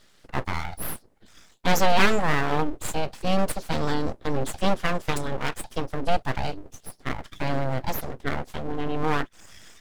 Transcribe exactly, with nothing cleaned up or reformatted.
purpose. There's a young girl, she came to Finland, I mean, she came from Finland, actually came from Viipuri, which is part of, clearly not isn't part of Finland anymore,